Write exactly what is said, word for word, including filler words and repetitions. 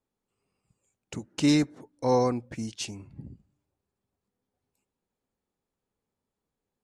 To keep on pitching.